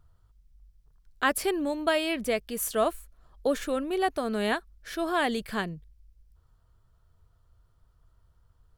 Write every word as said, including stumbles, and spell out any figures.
আছেন মুম্বইয়ের জ্যাকি শ্রফ ও শর্মিলা তনয়া সোহা আলি খান।